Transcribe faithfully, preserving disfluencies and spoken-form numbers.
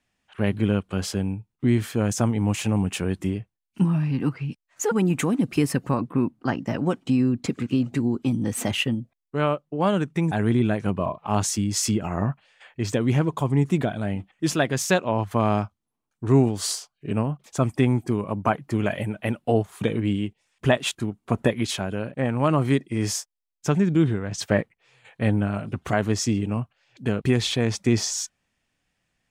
regular person with uh, some emotional maturity. Right, okay. So when you join a peer support group like that, what do you typically do in the session? Well, one of the things I really like about R C C R is that we have a community guideline. It's like a set of uh, rules, you know, something to abide to, like an, an oath that we pledge to protect each other. And one of it is something to do with respect and uh, the privacy, you know. The peer share stays